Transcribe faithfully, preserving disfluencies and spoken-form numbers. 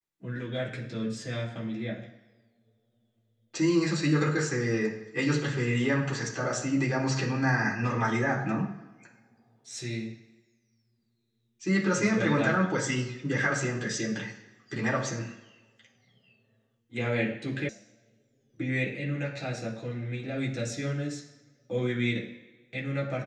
Un lugar que todo sea familiar. Sí, eso sí, yo creo que se, ellos preferirían pues estar así, digamos que en una normalidad, ¿no? Sí, Sí, pero si es me preguntaron, verdad. pues sí, viajar siempre, siempre. Primera opción. Y a ver, ¿tú qué? ¿Vivir en una casa con mil habitaciones o vivir en un apartamento